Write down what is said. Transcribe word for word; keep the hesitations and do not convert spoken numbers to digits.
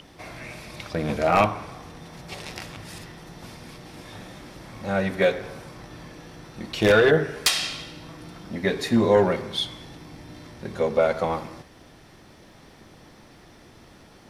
Clean it out. Now you've got your carrier. You've got two O-rings that go back on.